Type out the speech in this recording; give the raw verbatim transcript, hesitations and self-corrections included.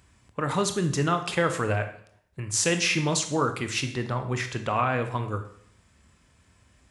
But her husband did not care for that, and said she must work if she did not wish to die of hunger.